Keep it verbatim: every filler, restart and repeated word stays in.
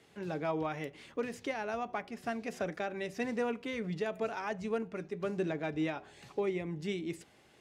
लगा हुआ है। और इसके अलावा पाकिस्तान के सरकार ने सनी देओल के वीज़ा पर आजीवन प्रतिबंध लगा दिया। ओ एम जी, इस